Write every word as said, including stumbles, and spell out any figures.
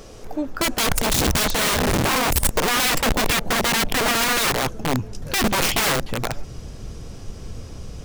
Cu cât ați ieșit așa la ai făcut o cumpărătură mare acum? Trebuie și altceva.